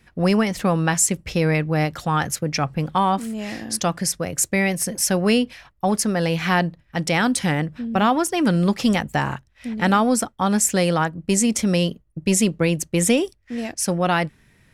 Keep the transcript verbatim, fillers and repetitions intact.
We went through a massive period where clients were dropping off, yeah. stockists were experiencing. So we ultimately had a downturn, mm. but I wasn't even looking at that. Mm. And I was honestly like busy to me, busy breeds busy. Yeah. So what I